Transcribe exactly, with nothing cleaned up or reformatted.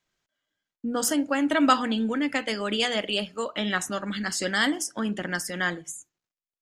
No se encuentran bajo ninguna categoría de riesgo en las normas nacionales o internacionales.